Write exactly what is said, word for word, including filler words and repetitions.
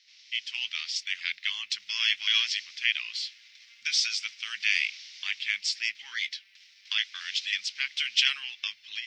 He told us they had gone to buy viazi potatoes. This is the third day. I can't sleep or eat. I urge the Inspector General of Police